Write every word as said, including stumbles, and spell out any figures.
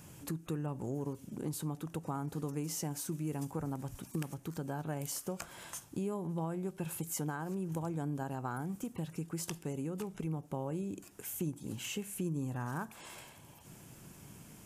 tutto il lavoro, insomma tutto quanto, dovesse subire ancora una battuta, una battuta d'arresto, io voglio perfezionarmi, voglio andare avanti, perché questo periodo prima o poi finisce, finirà,